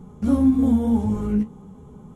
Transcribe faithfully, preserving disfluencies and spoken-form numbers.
the morning.